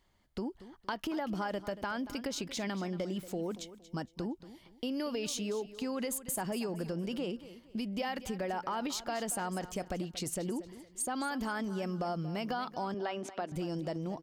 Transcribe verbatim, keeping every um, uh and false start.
ಅಖಿಲ ಭಾರತ ತಾಂತ್ರಿಕ ಶಿಕ್ಷಣ ಮಂಡಳಿ ಫೋರ್ಜ್ ಮತ್ತು ಇನ್ನೋವೇಶಿಯೋ ಕ್ಯೂರಿಸ್ ಸಹಯೋಗದೊಂದಿಗೆ ವಿದ್ಯಾರ್ಥಿಗಳ ಆವಿಷ್ಕಾರ ಸಾಮರ್ಥ್ಯ ಪರೀಕ್ಷಿಸಲು ಸಮಾಧಾನ್ ಎಂಬ ಮೆಗಾ ಆನ್ಲೈನ್ ಸ್ಪರ್ಧೆಯೊಂದನ್ನು